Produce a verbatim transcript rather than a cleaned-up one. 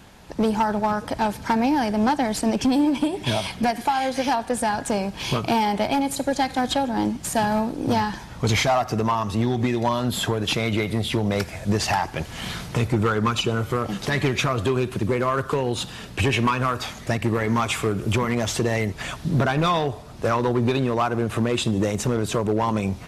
the hard work of primarily the mothers in the community, yeah. but the fathers have helped us out too, well, and and it's to protect our children. So yeah. It was a shout out to the moms. You will be the ones who are the change agents. You will make this happen. Thank you very much, Jennifer. Thank you, thank you to Charles Duhigg for the great articles. Patricia Meinhardt, thank you very much for joining us today. And, but I know that although we've given you a lot of information today, and some of it's overwhelming,